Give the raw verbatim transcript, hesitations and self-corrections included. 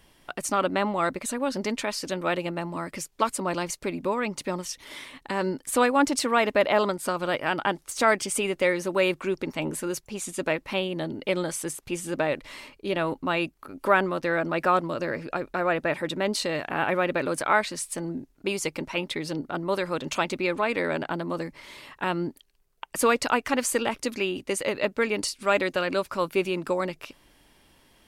It's not a memoir because I wasn't interested in writing a memoir because lots of my life's pretty boring, to be honest. Um, so I wanted to write about elements of it and, and started to see that there is a way of grouping things. So there's pieces about pain and illness. There's pieces about, you know, my grandmother and my godmother. I, I write about her dementia. Uh, I write about loads of artists and music and painters and, and motherhood and trying to be a writer and, and a mother. Um, so I, t- I kind of selectively, there's a, a brilliant writer that I love called Vivian Gornick.